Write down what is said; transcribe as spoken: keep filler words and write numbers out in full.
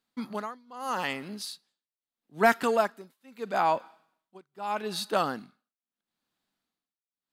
when our minds recollect and think about what God has done,